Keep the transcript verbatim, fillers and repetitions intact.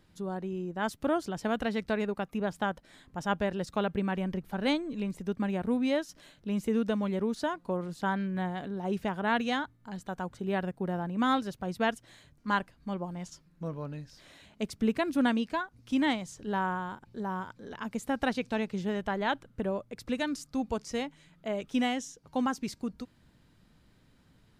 Usuari d'Aspros, la seva trajectòria educativa ha estat passar per l'Escola Primària Enric Ferreny, l'Institut Maria Rúbies, l'Institut de Mollerussa, cursant la I F E Agrària, ha estat auxiliar de cura d'animals, espais verds. Marc, molt bones. Molt bones. Explica'ns una mica quina és la, la, la, aquesta trajectòria que jo he detallat, però explica'ns tu, potser, eh, quina és, com has viscut tu.